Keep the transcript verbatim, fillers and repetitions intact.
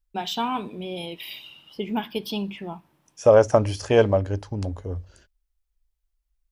machin, mais pff, c'est du marketing, tu vois. Ça reste industriel malgré tout, donc euh,